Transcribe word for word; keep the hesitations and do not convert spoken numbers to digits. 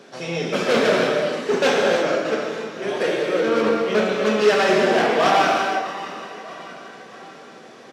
นี่มันมีอะไรที่แบบว่า